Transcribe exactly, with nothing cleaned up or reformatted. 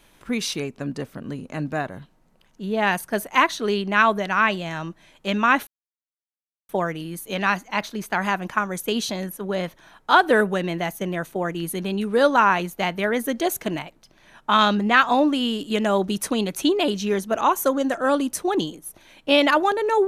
appreciate them differently and better. Yes, because actually now that I am in my forties and I actually start having conversations with other women that's in their forties, and then you realize that there is a disconnect. Um, not only, you know, between the teenage years, but also in the early twenties. And I want to know